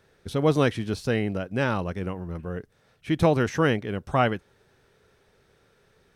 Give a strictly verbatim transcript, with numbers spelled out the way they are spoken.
So it wasn't like she's just saying that now, like I don't remember it. She told her shrink in a private